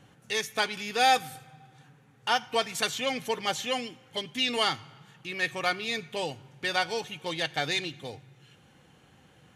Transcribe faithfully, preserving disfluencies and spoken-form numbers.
estabilidad, actualización, formación continua y mejoramiento pedagógico y académico.